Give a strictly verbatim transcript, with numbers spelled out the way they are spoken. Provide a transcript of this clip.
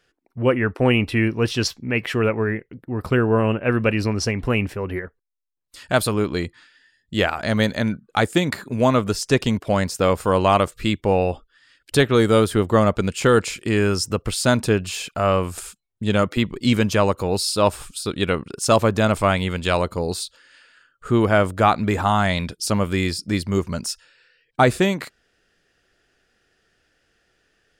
what you're pointing to. Let's just make sure that we're we're clear. We're on everybody's on the same playing field here. Absolutely. Yeah. I mean, and I think one of the sticking points, though, for a lot of people, particularly those who have grown up in the church, is the percentage of, you know, people, evangelicals, self, you know, self-identifying evangelicals who have gotten behind some of these these movements. I think